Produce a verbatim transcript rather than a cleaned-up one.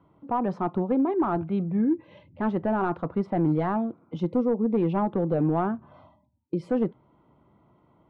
part de s'entourer. Même en début, quand j'étais dans l'entreprise familiale, j'ai toujours eu des gens autour de moi. Et ça, j'ai